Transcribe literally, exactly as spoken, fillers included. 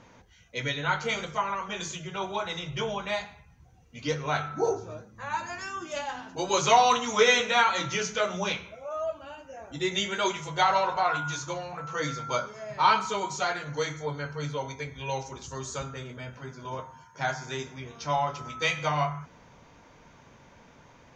Amen. And I came to find out, minister, you know what? And in doing that, you get light. Woo. Hallelujah. What was on you in down, it just doesn't win. Oh, my God. You didn't even know. You forgot all about it. You just go on and praise him. But yeah. I'm so excited and grateful. Amen. Praise the Lord. We thank the Lord for this first Sunday. Amen. Praise the Lord. Pastor Zay, we in charge. And we thank God